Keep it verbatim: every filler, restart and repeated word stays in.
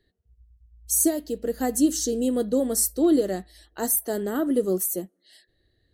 Всякий, проходивший мимо дома столяра, останавливался,